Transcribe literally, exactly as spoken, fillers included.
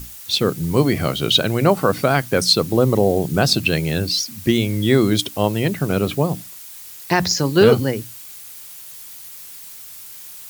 certain movie houses. And we know for a fact that subliminal messaging is being used on the internet as well. Absolutely. Yeah.